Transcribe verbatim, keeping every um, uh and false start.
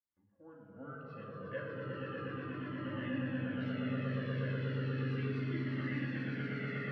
Important words that never